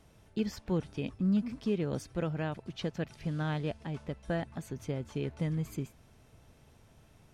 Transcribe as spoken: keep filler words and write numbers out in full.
І в спорті Нік Кіріос програв у четвертьфіналі ей ті пі Асоціації тенісистів.